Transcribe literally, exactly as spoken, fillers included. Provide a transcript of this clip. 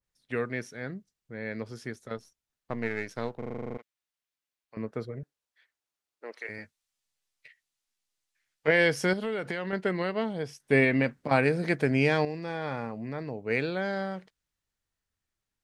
Journey's End. Eh, no sé si estás familiarizado con o no te suena. Ok. Pues es relativamente nueva. Este, me parece que tenía una, una novela